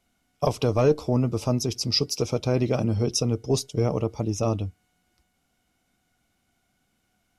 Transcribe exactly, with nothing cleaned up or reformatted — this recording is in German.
Auf der Wallkrone befand sich zum Schutz der Verteidiger eine hölzerne Brustwehr oder Palisade.